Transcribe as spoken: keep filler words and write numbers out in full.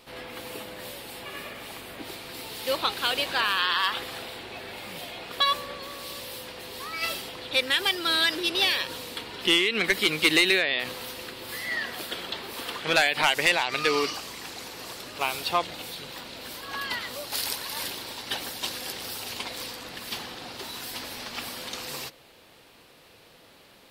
ดูของเขาดีกว่าเห็นไหมมันเมินที่เนี่ยกินมันก็กินกินเรื่อยๆไม่เป็นไรถ่ายไปให้หลานมันดูหลานชอบ